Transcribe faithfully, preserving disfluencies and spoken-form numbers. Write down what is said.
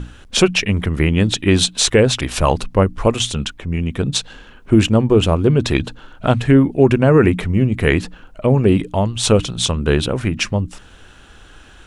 Such inconvenience is scarcely felt by Protestant communicants, whose numbers are limited and who ordinarily communicate only on certain Sundays of each month.